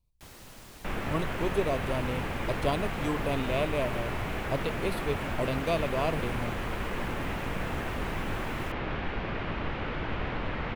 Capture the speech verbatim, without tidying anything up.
ਹੁਣ ਕੁਝ ਰਾਜਾਂ ਨੇ ਅਚਾਨਕ ਯੂ ਟਰਨ ਲੈ ਲਿਆ ਹੈ ਅਤੇ ਇਸ ਵਿੱਚ ਅੜੰਗਾ ਲਗਾ ਰਹੇ ਹਨ।